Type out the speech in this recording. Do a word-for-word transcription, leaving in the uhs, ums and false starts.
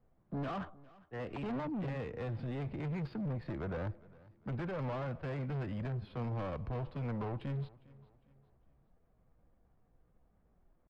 Nå, der er en... Ja, altså, jeg, jeg kan simpelthen ikke se, hvad det er. Men det der er meget, der er en, der hedder Ida, som har postet en emoji.